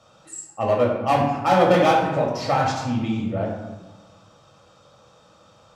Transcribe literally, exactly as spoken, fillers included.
I love it. Um, I'm a big advocate of trash T V, right?